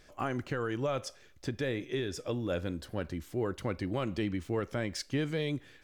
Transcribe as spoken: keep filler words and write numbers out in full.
I'm Kerry Lutz. Today is eleven twenty-four twenty-one, day before Thanksgiving.